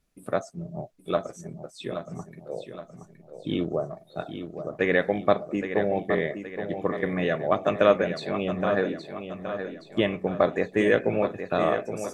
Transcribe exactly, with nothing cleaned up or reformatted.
frase, ¿no? La presentación, la presentación, la presentación. Y bueno, o sea, y bueno, te quería compartir te como que, y porque me llamó bastante la atención y entonces quien compartía esta idea como que estaba, como